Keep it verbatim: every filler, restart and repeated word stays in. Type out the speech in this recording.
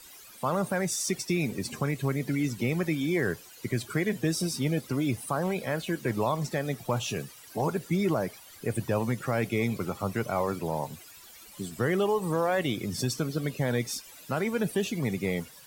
Final Fantasy sixteen is twenty twenty-three's Game of the Year because Creative Business Unit three finally answered the long-standing question, what would it be like if a Devil May Cry game was one hundred hours long? There's very little variety in systems and mechanics, not even a fishing minigame,